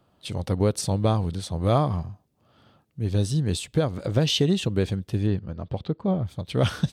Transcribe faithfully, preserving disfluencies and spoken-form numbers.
Tu vends ta boîte cent bars ou deux cents bars. Mais vas-y, mais super, va chialer sur B F M T V. Mais n'importe quoi. Enfin, tu vois,